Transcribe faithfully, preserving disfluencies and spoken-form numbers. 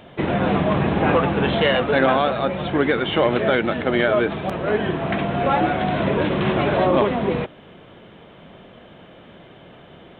For the share, hang on, I, I just want to get the shot of a donut coming out of this. Oh.